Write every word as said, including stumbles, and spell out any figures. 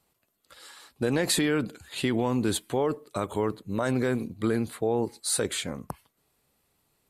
The next year he won the Sport Accord Mannheim Blindfold section.